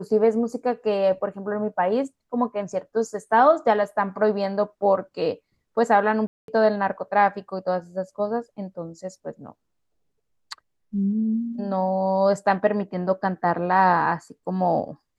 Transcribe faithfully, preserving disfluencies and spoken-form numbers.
inclusive es música que, por ejemplo, en mi país, como que en ciertos estados ya la están prohibiendo porque pues hablan un poquito del narcotráfico y todas esas cosas, entonces pues no. Mm. No están permitiendo cantarla así como